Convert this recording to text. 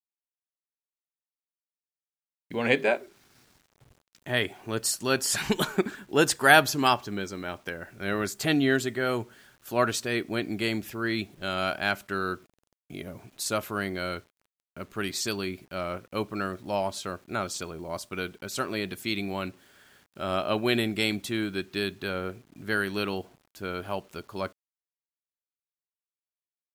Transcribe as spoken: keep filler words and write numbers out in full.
You want to hit that? Hey, let's let's let's grab some optimism out there. There was ten years ago, Florida State went in Game Three uh, after you know suffering a a pretty silly uh, opener loss, or not a silly loss, but a, a, certainly a defeating one. Uh, a win in Game Two that did uh, very little to help the collective